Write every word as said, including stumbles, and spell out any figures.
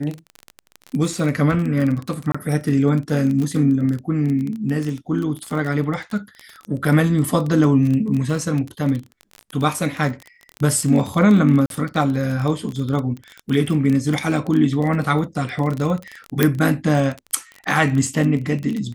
فاهمني؟ بص انا كمان يعني متفق معاك في الحته دي. لو انت الموسم لما يكون نازل كله وتتفرج عليه براحتك، وكمان يفضل لو الم- المسلسل مكتمل تبقى احسن حاجه. بس مؤخرا لما اتفرجت على هاوس اوف ذا دراجون ولقيتهم بينزلوا حلقه كل اسبوع، وانا اتعودت على الحوار دوت، وبقيت بقى انت قاعد مستني بجد الاسبوع